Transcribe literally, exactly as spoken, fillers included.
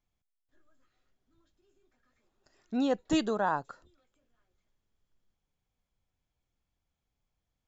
нет ты дурак